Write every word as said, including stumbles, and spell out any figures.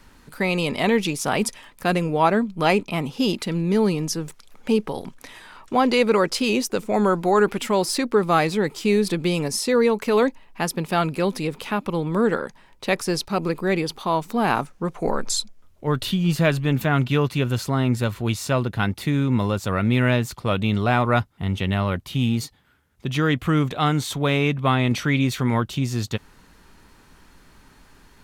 Ukrainian energy sites, cutting water, light, and heat to millions of people. Juan David Ortiz, the former Border Patrol supervisor accused of being a serial killer, has been found guilty of capital murder. Texas Public Radio's Paul Flav reports. Ortiz has been found guilty of the slayings of Wiselda Cantu, Melissa Ramirez, Claudine Laura, and Janelle Ortiz. The jury proved unswayed by entreaties from Ortiz's defense.